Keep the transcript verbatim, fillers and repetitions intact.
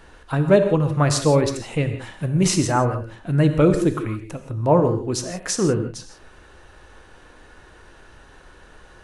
I read one of my stories to him and Missus Allen, and they both agreed that the moral was excellent.